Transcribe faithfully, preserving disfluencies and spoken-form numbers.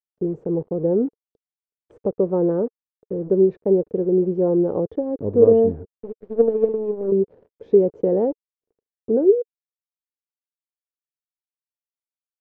tym samochodem, spakowana do mieszkania, którego nie widziałam na oczy, a które wynajęli mi moi przyjaciele. No i